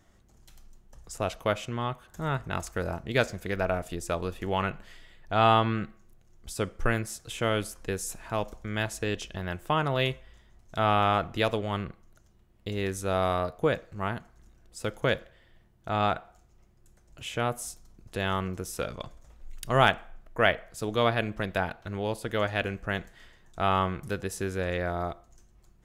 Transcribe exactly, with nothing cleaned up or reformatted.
slash question mark. Ah, nah, screw that. You guys can figure that out for yourselves if you want it. Um, so Prince shows this help message. And then finally, uh, the other one is uh, quit, right? So quit. Uh, shuts down the server. All right, great. So we'll go ahead and print that. And we'll also go ahead and print um, that this is a uh,